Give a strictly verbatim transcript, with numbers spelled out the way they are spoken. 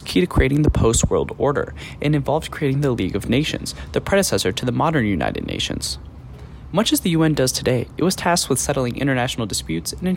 key to creating the post-world order. It involved creating the League of Nations, the predecessor to the modern United Nations. Much as the U N does today, it was tasked with settling international disputes and